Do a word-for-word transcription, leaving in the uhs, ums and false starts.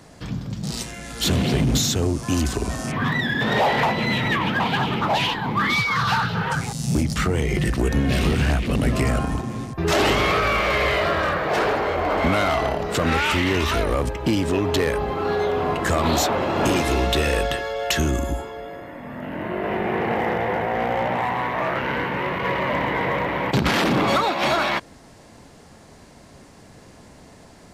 Something so evil. We prayed it would never happen again. Now, from the creator of Evil Dead comes Evil Dead two.